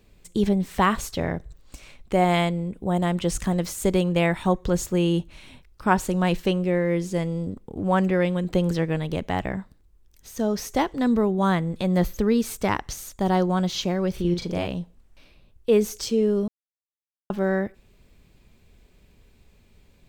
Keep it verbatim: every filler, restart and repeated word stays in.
even faster than when I'm just kind of sitting there hopelessly crossing my fingers and wondering when things are going to get better. So step number one in the three steps that I want to share with you today is to cover